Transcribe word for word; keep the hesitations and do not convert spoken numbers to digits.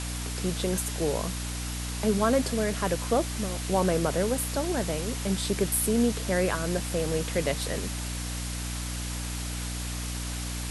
teaching school. I wanted to learn how to cook while my mother was still living, and she could see me carry on the family tradition.